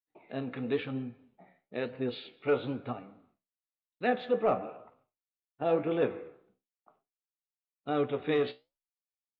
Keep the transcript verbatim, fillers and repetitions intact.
and condition at this present time. That's the problem. How to live. How to face